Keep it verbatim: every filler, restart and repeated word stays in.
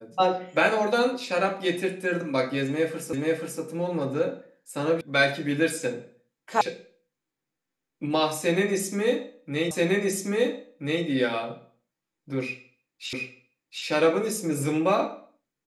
Bak Ben oradan şarap getirttirdim. Bak gezmeye fırsat gezmeye fırsatım olmadı. Sana belki bilirsin. Ka- Ş- Mahzen'in ismi ne? Senin ismi neydi ya? Dur. Ş- Şarabın ismi Zımba.